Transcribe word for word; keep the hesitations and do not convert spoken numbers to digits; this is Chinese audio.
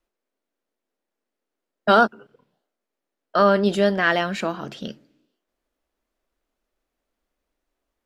呃呃，你觉得哪两首好听？